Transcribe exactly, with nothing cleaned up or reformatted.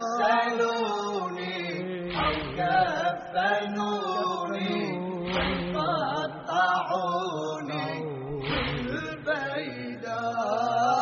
سألوني كفنوني قطعوني